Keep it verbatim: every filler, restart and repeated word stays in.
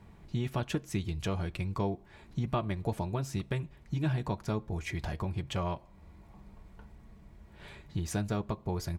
已發出自然災害警告，二百名國防軍士兵已經喺各州部署提供協助。而新州北部城